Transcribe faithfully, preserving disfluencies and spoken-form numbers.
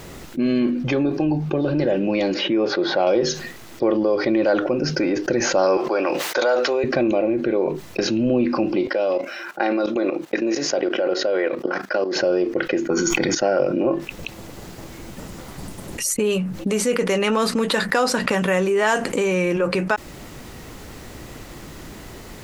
Mm, yo me pongo por lo general muy ansioso, ¿sabes? Por lo general cuando estoy estresado, bueno, trato de calmarme, pero es muy complicado. Además, bueno, es necesario, claro, saber la causa de por qué estás estresado, ¿no? Sí, dice que tenemos muchas causas que en realidad eh, lo que pasa